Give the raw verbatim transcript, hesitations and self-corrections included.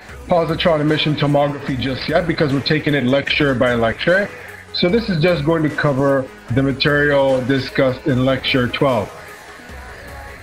positron emission tomography just yet because we're taking it lecture by lecture. So this is just going to cover the material discussed in lecture twelve.